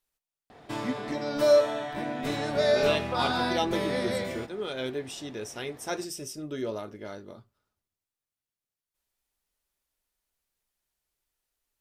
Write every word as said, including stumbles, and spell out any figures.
Böyle arka planda gibi gözüküyor değil mi? Öyle bir şeydi. Sen, sadece sesini duyuyorlardı galiba.